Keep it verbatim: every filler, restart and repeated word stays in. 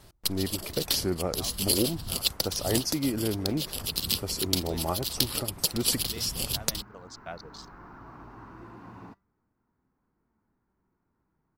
Neben Quecksilber ist Brom das einzige Element, das im Normalzustand flüssig ist.